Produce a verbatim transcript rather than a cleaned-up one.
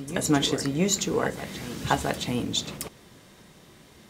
as much as you used to, or has that changed?